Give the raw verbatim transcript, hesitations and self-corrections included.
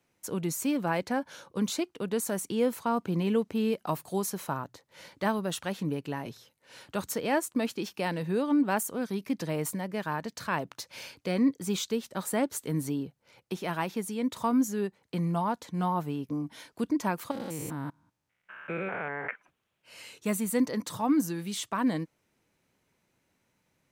Odyssee weiter und schickt Odysseus Ehefrau Penelope auf große Fahrt. Darüber sprechen wir gleich. Doch zuerst möchte ich gerne hören, was Ulrike Dresner gerade treibt. Denn sie sticht auch selbst in See. Ich erreiche sie in Tromsø in Nordnorwegen. Guten Tag, Frau Dresner. Ja, Sie sind in Tromsø. Wie spannend.